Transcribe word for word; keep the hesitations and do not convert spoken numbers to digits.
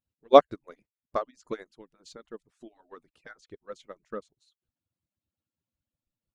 Reluctantly, Bobby's glance went to the center of the floor where the casket rested on trestles.